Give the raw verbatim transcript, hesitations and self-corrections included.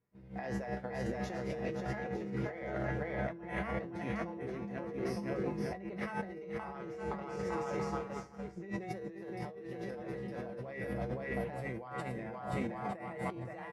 As that person changes prayer, prayer, and what happens, you totally, totally notice. And it can happen in eyes, eyes, eyes. There's a television, a way, a way of watching, watching, watching, watching.